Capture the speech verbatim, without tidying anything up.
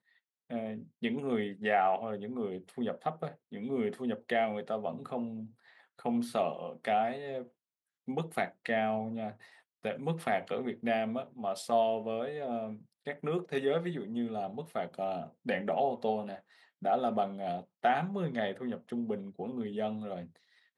Ờ, những người giàu hay là những người thu nhập thấp á, những người thu nhập cao người ta vẫn không không sợ cái mức phạt cao nha. Tại mức phạt ở Việt Nam á, mà so với ờ, các nước thế giới, ví dụ như là mức phạt ờ, đèn đỏ ô tô nè, đã là bằng uh, tám mươi ngày thu nhập trung bình của người dân rồi.